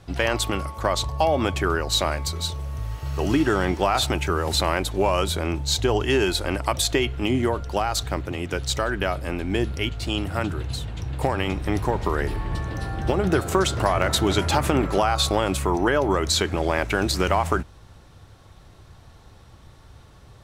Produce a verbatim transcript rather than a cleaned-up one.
advancement across all material sciences. The leader in glass material science was, and still is, an upstate New York glass company that started out in the mid eighteen hundreds, Corning Incorporated. One of their first products was a toughened glass lens for railroad signal lanterns that offered